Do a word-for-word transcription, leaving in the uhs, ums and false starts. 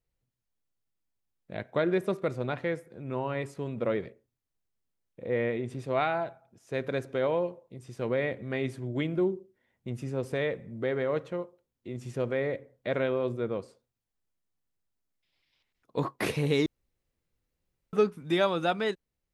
¿Cuál de estos personajes no es un droide? Eh, inciso A, C tres P O, inciso B, Mace Windu, inciso C, B B ocho, inciso D, R dos D dos. Ok. Digamos, dame